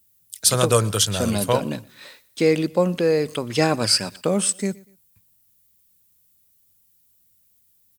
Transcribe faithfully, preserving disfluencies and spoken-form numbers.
Στον το, Αντώνη το συνάδελφο. Αντώνη. Και λοιπόν το, το διάβασε αυτός και